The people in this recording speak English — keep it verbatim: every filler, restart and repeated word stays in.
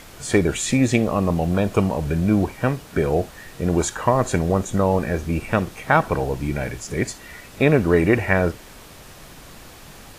say they're seizing on the momentum of the new hemp bill in Wisconsin, once known as the hemp capital of the United States. Integrated has